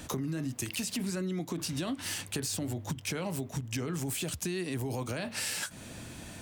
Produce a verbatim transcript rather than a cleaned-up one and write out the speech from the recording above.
communalité. Qu'est-ce qui vous anime au quotidien ? Quels sont vos coups de cœur, vos coups de gueule, vos fiertés et vos regrets ?